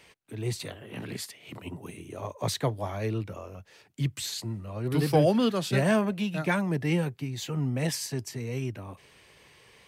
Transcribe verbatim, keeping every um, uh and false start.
læste jeg, jeg læste Hemingway og Oscar Wilde og Ibsen. Og du formede dig selv? Ja, og gik ja. i gang med det og gik sådan en masse teater.